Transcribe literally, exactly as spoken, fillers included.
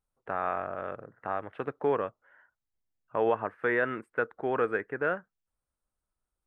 بتاع بتاع ماتشات الكورة. هو حرفيا استاد كورة زي كده.